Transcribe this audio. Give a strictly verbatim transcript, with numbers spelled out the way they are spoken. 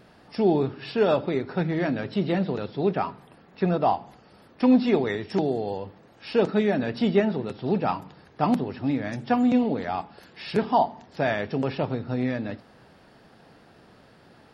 驻社会科学院的纪检组的组长听得到，中纪委驻社科院的纪检组的组长、党组成员张英伟啊，十号在中国社会科学院的